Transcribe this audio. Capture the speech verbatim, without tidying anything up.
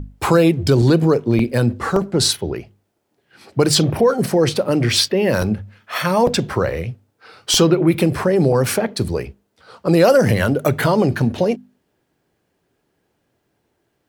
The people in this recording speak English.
pray deliberately and purposefully. But it's important for us to understand how to pray so that we can pray more effectively. On the other hand, a common complaint